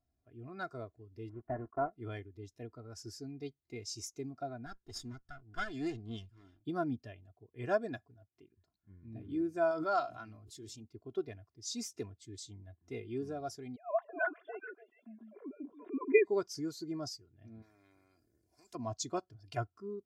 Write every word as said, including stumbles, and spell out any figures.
世の中がこうデジタル化、いわゆるデジタル化が進んでいってシステム化がなってしまったがゆえに、うん、今みたいなこう選べなくなっていると、うん、ユーザーがあの中心ということではなくてシステム中心になってユーザーがそれに合わせなくちゃいけない傾向が強すぎますよね。うん、本当間違ってます。逆